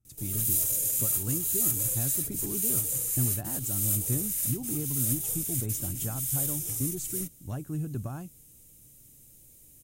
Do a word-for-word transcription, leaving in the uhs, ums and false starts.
It's B two B, but LinkedIn has the people who do. And with ads on LinkedIn, you'll be able to reach people based on job title, industry, likelihood to buy,